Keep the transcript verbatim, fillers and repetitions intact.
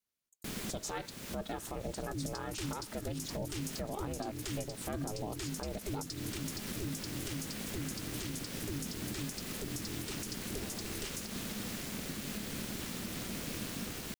Zurzeit wird er vom Internationalen Strafgerichtshof der Ruanda wegen Völkermords angeklagt.